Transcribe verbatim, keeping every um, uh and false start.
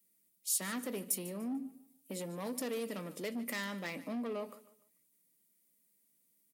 Saterdeitejûn is in motorrider om it libben kaam by in ûngelok